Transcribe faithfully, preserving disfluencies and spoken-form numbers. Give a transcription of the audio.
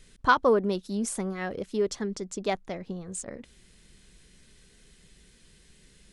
Papa would make you sing out if you attempted to get there, he answered.